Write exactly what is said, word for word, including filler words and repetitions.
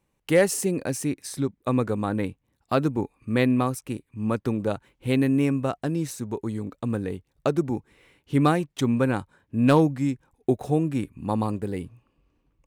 ꯀꯦꯆꯁꯤꯡ ꯑꯁꯤ ꯁ꯭ꯂꯨꯞ ꯑꯃꯒ ꯃꯥꯟꯅꯩ, ꯑꯗꯨꯕꯨ ꯃꯦꯟꯃꯥꯁꯠꯀꯤ ꯃꯇꯨꯡꯗ ꯍꯦꯟꯅ ꯅꯦꯝꯕ ꯑꯅꯤꯁꯨꯕ ꯎꯌꯨꯡ ꯑꯃ ꯂꯩ, ꯑꯗꯨꯕꯨ ꯍꯤꯃꯥꯏ ꯆꯨꯝꯕꯅ ꯅꯧꯒꯤ ꯎꯈꯣꯡꯒꯤ ꯃꯃꯥꯡꯗ ꯂꯩ꯫